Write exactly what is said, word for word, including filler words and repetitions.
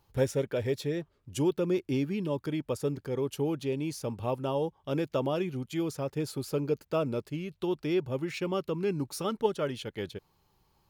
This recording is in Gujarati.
પ્રોફેસર કહે છે, જો તમે એવી નોકરી પસંદ કરો છો જેની સંભાવનાઓ અને તમારી રુચિઓ સાથે સુસંગતતા નથી, તો તે ભવિષ્યમાં તમને નુકસાન પહોંચાડી શકે છે.